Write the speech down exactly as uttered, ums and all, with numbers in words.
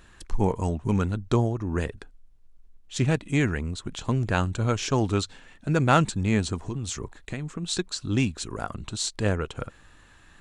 The poor old woman adored red. She had earrings which hung down to her shoulders, and the mountaineers of Hunsrück came from six leagues around to stare at her.